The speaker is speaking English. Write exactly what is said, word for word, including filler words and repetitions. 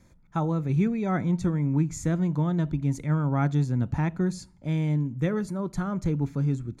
However, here we are entering week seven, going up against Aaron Rodgers and the Packers, and there is no timetable for his